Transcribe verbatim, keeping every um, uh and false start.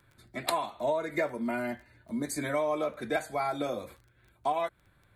and art all together, man. I'm mixing it all up because that's what I love. Art,